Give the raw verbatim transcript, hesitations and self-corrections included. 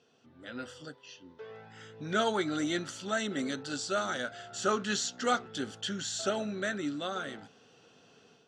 and affliction, knowingly inflaming a desire so destructive to so many lives.